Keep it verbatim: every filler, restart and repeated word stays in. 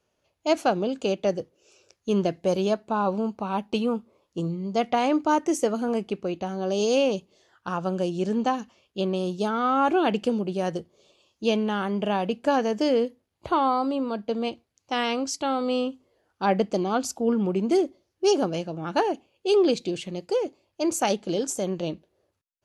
எஃப்எம்மில் கேட்டது. இந்த பெரியப்பாவும் பாட்டியும் இந்த டைம் பார்த்து சிவகங்கைக்கு போயிட்டாங்களே, அவங்க இருந்தா என்னை யாரும் அடிக்க முடியாது. என்னை அன்று அடிக்காதது டாமி மட்டுமே. Thanks Tommy. அடுத்த நாள் ஸ்கூல் முடிந்து வேக வேகமாக இங்கிலீஷ் டியூஷனுக்கு என் சைக்கிளில் சென்றேன்.